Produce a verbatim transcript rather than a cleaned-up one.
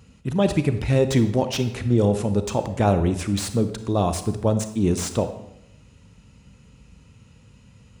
It might be compared to watching Camille from the top gallery through smoked glass with one's ears stopped.